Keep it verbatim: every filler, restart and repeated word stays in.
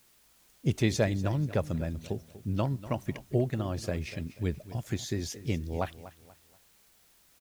It is a non-governmental, non-profit organisation with offices in Lac.